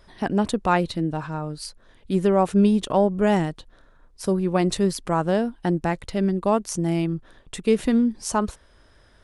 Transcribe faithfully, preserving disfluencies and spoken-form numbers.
had not a bite in the house, either of meat or bread. So he went to his brother and begged him in God's name to give him something.